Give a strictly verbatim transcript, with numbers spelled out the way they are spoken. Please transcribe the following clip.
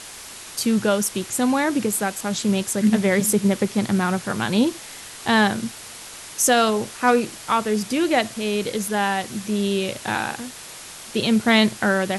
to go speak somewhere because that's how she makes like a very significant amount of her money. Um, so how authors do get paid is that the uh, the imprint or the